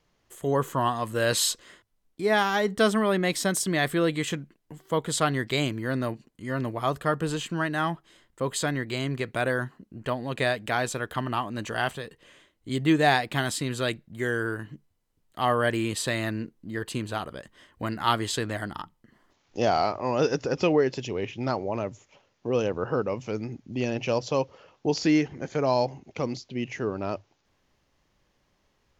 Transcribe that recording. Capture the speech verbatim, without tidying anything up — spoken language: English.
forefront of this, yeah, it doesn't really make sense to me. I feel like you should focus on your game. You're in the you're in the wild card position right now. Focus on your game, get better. Don't look at guys that are coming out in the draft. It, you do that, it kind of seems like you're already saying your team's out of it, when obviously they're not. Yeah, I don't know. It's, it's a weird situation. Not one I've really ever heard of in the N H L. So we'll see if it all comes to be true or not.